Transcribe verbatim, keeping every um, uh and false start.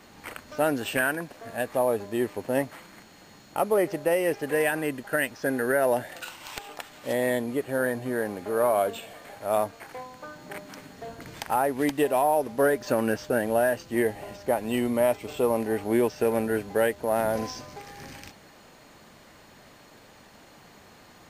Sun's are shining. That's always a beautiful thing. I believe today is the day I need to crank Cinderella and get her in here in the garage. Uh, I redid all the brakes on this thing last year. It's got new master cylinders, wheel cylinders, brake lines.